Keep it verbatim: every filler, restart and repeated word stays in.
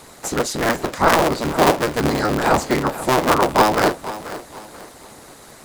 Cincinnati Powers involvement in the unmasking of former Obama